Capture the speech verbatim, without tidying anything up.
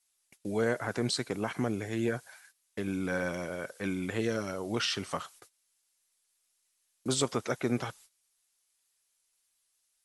وهتمسك اللحمة اللي هي ال- اللي هي وش الفخذ. بالظبط، تتأكد انت